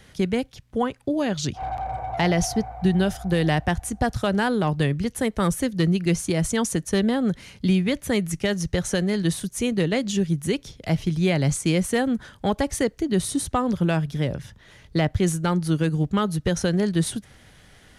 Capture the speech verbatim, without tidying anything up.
québec point org. À la suite d'une offre de la partie patronale lors d'un blitz intensif de négociations cette semaine, les huit syndicats du personnel de soutien de l'aide juridique, affiliés à la C S N, ont accepté de suspendre leur grève. La présidente du regroupement du personnel de soutien